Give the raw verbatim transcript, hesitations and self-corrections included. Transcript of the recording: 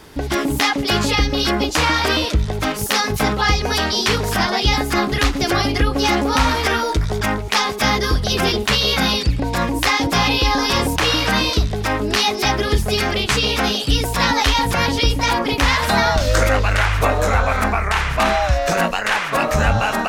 За плечами печали, солнце, пальмы и юг. Стало ясно вдруг, ты мой друг, я твой друг. Каскаду и дельфины, загорелые спины, нет для грусти причины. И стало ясно, жизнь так прекрасна. Краба-раба, краба-раба-раба, краба-раба, краба-раба.